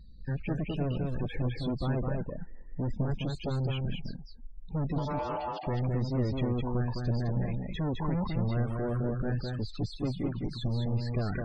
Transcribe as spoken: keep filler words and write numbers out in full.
After the killing, which was Zubaydah, with much astonishment, he beseeched Grand Vizier to request a man to acquaint him wherefore her breast was disfigured with so many scars.